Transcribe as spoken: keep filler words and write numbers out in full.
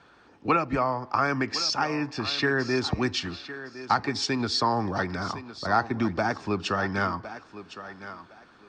What up, y'all? I am excited to share this with you. I could sing a song right now. Like I could do backflips right now.